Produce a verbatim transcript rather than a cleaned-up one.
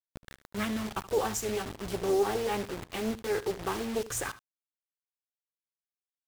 nganong ako silang gibawalan og enter og balik sa